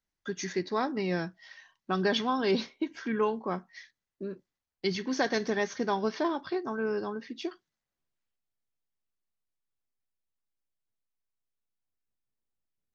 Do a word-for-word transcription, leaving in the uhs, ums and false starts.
que tu fais toi, mais euh, l'engagement est, est plus long, quoi. Mm. Et du coup, ça t'intéresserait d'en refaire après, dans le, dans le futur?